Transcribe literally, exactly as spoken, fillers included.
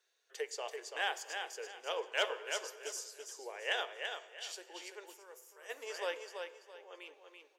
takes off takes his mask and he says, no, never, never, this is, this is who I am. She's like, well, even for a friend? He's like, he's like, well, I mean, I mean,